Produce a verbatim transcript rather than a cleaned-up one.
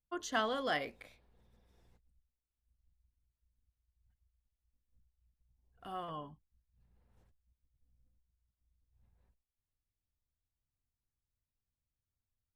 Coachella like? Oh,